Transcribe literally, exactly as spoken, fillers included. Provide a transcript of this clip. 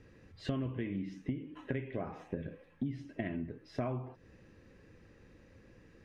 Sono previsti tre cluster: East End, South